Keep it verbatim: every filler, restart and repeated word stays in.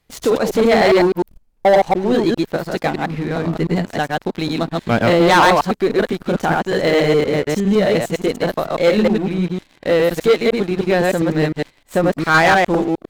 Stort, det her er jo overhovedet ikke første gang, vi hører om den her slags problemer. Nej, ja. Jeg har også begyndt at blive kontaktet af tidligere assistenter for alle mulige øh, forskellige politikere, som, øh, som peger på